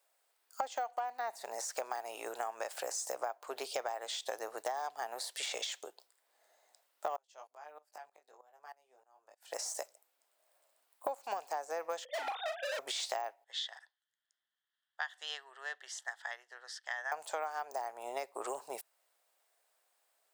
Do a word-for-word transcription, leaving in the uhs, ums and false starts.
قاچاقبر نتونست که من یونان بفرسته و پولی که برش داده بودم هنوز پیشش بود. به قاچاقبر گفتم که دوباره من یونان بفرسته. گفت منتظر باش بیشتر بشن. وقتی یه گروه بیست نفری درست کردم تو رو هم در میون گروه می